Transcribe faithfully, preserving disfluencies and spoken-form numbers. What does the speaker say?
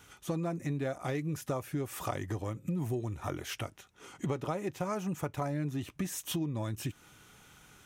sondern in der eigens dafür freigeräumten Wohnhalle statt. Über drei Etagen verteilen sich bis zu neunzig